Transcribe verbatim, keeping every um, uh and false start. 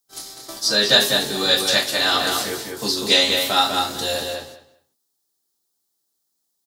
So definitely worth checking out if you're a puzzle game fan and uh,